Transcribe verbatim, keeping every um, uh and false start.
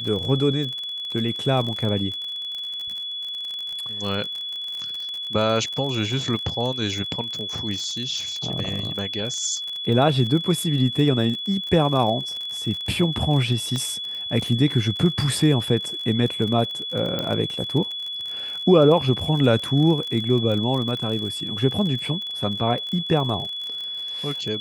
de redonner de l'éclat à mon cavalier. Ouais. Bah, je pense que je vais juste le prendre et je vais prendre ton fou ici, parce qu'il ah. m'agace. Et là, j'ai deux possibilités. Il y en a une hyper marrante, c'est pion prend G six, avec l'idée que je peux pousser en fait et mettre le mat euh, avec la tour. Ou alors, je prends de la tour et globalement, le mat arrive aussi. Donc, je vais prendre du pion, ça me paraît hyper marrant. Ok,